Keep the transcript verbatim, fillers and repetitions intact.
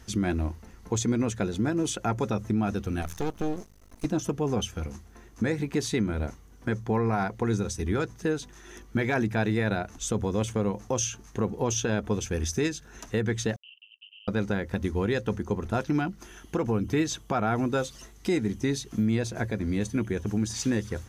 Ο σημερινός καλεσμένος, από τα θυμάται τον εαυτό του, ήταν στο ποδόσφαιρο. Μέχρι και σήμερα, με πολλά, πολλές δραστηριότητες, μεγάλη καριέρα στο ποδόσφαιρο ως, προ, ως ποδοσφαιριστής, έπαιξε δέλτα κατηγορία, τοπικό πρωτάθλημα, προπονητής, παράγοντας και ιδρυτής μιας ακαδημίας, την οποία θα πούμε στη συνέχεια.